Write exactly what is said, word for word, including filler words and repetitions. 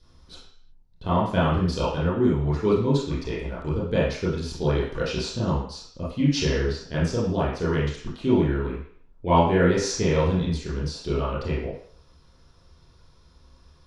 Tom found himself in a room which was mostly taken up with a bench for the display of precious stones, a few chairs, and some lights arranged peculiarly, while various scales and instruments stood on a table.